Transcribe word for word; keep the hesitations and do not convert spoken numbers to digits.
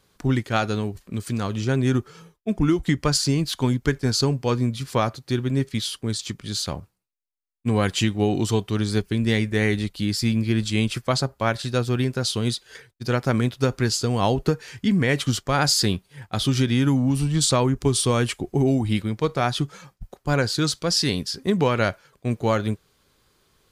publicada no, no final de janeiro, concluiu que pacientes com hipertensão podem de fato ter benefícios com esse tipo de sal. No artigo, os autores defendem a ideia de que esse ingrediente faça parte das orientações de tratamento da pressão alta e médicos passem a sugerir o uso de sal hipossódico ou rico em potássio para seus pacientes. Embora concordem